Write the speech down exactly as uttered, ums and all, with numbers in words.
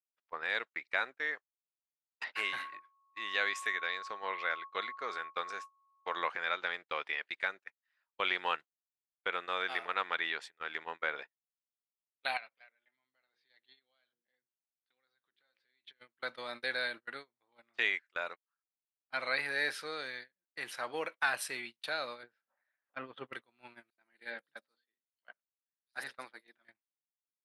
poner picante. Y, y ya viste que también somos realcohólicos, entonces por lo general también todo tiene picante. O limón, pero no de ah. limón amarillo, sino de limón verde. Claro, claro, el limón verde, sí, aquí igual. Eh, seguro has escuchado el ceviche, el plato bandera del Perú. Pues bueno, sí, claro. A raíz de eso, eh, el sabor acevichado es algo súper común en la mayoría de platos. Y bueno, así estamos aquí también.